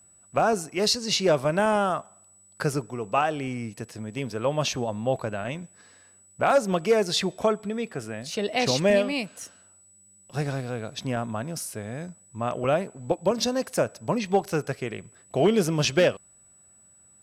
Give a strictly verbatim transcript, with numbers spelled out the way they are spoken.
ואז יש איזושהי הבנה כזו גלובלית, אתם יודעים, זה לא משהו עמוק עדיין, ואז מגיע איזשהו קול פנימי כזה, של אש שאומר, פנימית. רגע, רגע, רגע, שנייה, מה אני עושה? מה, אולי, בוא, בוא נשנה קצת, בוא נשבור קצת את הכלים. קוראים לזה משבר.